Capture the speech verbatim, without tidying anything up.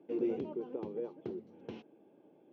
que ça en vertu.